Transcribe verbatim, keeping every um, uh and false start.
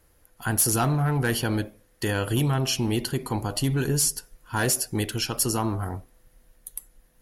Ein Zusammenhang, welcher mit der Riemannschen Metrik kompatibel ist, heißt metrischer Zusammenhang.